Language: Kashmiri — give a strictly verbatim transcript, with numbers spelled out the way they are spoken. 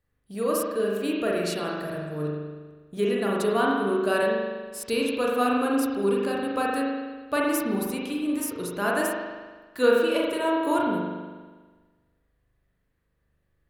یہِ اوس کٲفی پریشان کرن وول ییٚلہ نوجوان گلوکارن سٹیج پرفارمنس پوٗرٕ کرنہٕ پتہٕ پننس موسیقی ہندس استادس کٲفی احترام کوٚر نہٕ۔